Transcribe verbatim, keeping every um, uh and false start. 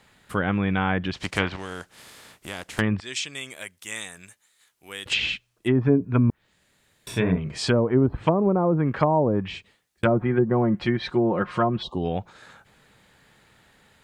for Emily and I, just because we're, yeah, transitioning again, which isn't the thing. So it was fun when I was in college, because I was either going to school or from school.